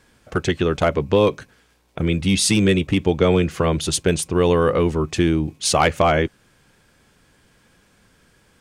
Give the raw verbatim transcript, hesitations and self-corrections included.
particular type of book? I mean, do you see many people going from suspense thriller over to sci-fi?